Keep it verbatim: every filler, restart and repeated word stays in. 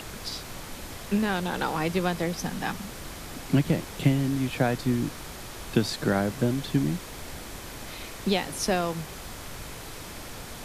No, no, no. I do understand them. Okay. Can you try to describe them to me? Yeah, so